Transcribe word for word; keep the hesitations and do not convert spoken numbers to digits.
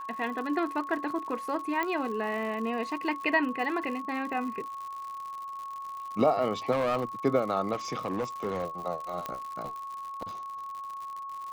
فعلا. طب انت بتفكر تاخد كورسات يعني، ولا ناوي؟ شكلك كده من كلامك ان انت ناوي تعمل كده. لا انا مش ناوي اعمل كده. انا عن نفسي خلصت. أنا